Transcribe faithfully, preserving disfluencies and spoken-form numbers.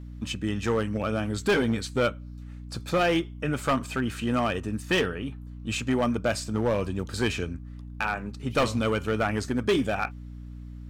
should be enjoying what Elanga's doing. It's that to play in the front three for United, in theory, you should be one of the best in the world in your position, and he doesn't know whether Elanga's going to be that.